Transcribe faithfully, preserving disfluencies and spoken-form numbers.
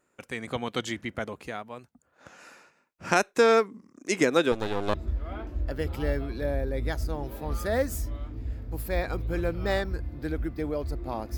történik a MotoGP pedokjában? Hát uh, igen, nagyon-nagyon la... Avec le, le, les garçons français pour faire un peu le même de le groupe des Worlds Apart.